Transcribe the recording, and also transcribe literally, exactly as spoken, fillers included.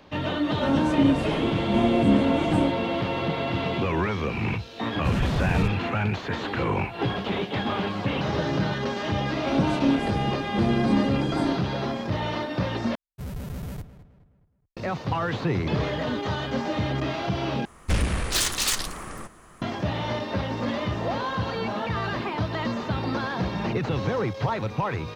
The rhythm of San Francisco. F R C. It's a very private party.